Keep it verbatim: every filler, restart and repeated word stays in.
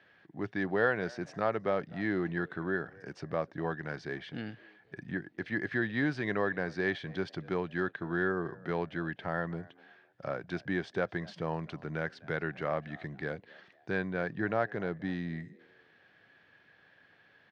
with the awareness, it's not about you and your career. It's about the organization. Mm. You're, if you if you're using an organization just to build your career or build your retirement, uh, just be a stepping stone to the next better job you can get, then uh, you're not going to be